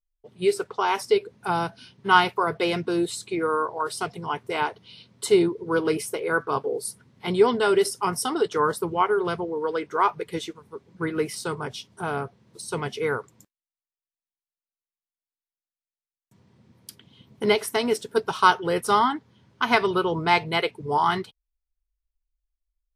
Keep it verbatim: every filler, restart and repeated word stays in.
Use a plastic uh, knife or a bamboo skewer or something like that to release the air bubbles. And you'll notice on some of the jars the water level will really drop because you've released so much, uh, so much air. The next thing is to put the hot lids on. I have a little magnetic wand